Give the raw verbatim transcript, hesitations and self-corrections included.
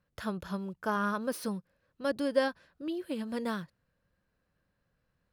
ꯊꯝꯐꯝ ꯀꯥ ꯑꯃꯁꯨꯡ ꯃꯗꯨꯗ ꯃꯤꯑꯣꯏ ꯑꯃꯅ